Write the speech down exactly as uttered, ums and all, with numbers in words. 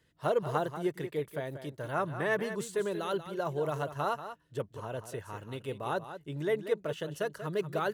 हर भारतीय cricket fan की तरह मैं भी गुस्से में लाल पीला हो रहा था जब भारत से हारने के बाद इंग्लैंड के प्रशंसक हमें गाली